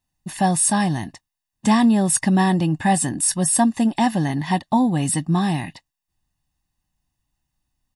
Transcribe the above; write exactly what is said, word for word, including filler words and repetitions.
fell silent. Daniel's commanding presence was something Evelyn had always admired.